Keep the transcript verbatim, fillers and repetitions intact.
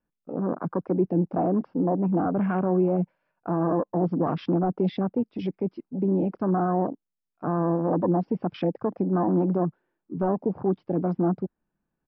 ako keby ten trend modných návrhárov je ozvlášňovať tie šaty. Čiže keď by niekto mal, lebo nosí sa všetko, keď mal niekto veľkú chuť treba na tú